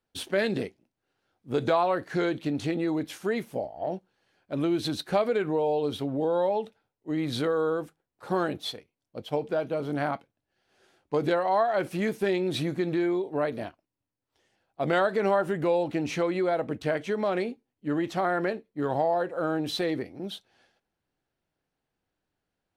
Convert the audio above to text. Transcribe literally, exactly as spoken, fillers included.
spending. The dollar could continue its free fall and lose its coveted role as a world reserve currency. Let's hope that doesn't happen. But there are a few things you can do right now. American Hartford Gold can show you how to protect your money, your retirement, your hard-earned savings.